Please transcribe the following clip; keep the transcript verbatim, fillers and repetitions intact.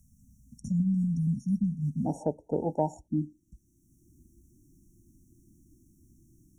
Effekt beobachten.